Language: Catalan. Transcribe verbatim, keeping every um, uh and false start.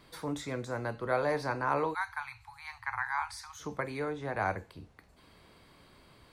funcions de naturalesa anàloga que li pugui encarregar el seu superior jeràrquic.